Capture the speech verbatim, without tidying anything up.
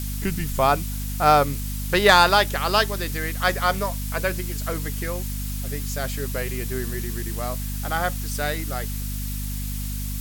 Could be fun. Um, but yeah, I like it. I like what they're doing. I, I'm not. I don't think it's overkill. I think Sasha and Bayley are doing really, really well. And I have to say, like,